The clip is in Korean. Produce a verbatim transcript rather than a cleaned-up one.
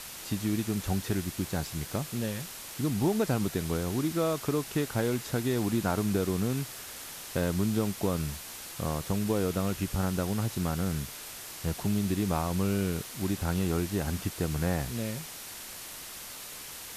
지지율이 좀 정체를 빚고 있지 않습니까? 네. 이건 무언가 잘못된 거예요. 우리가 그렇게 가열차게 우리 나름대로는 문정권, 어, 정부와 여당을 비판한다고는 하지만은 네, 국민들이 마음을 우리 당에 열지 않기 때문에 네.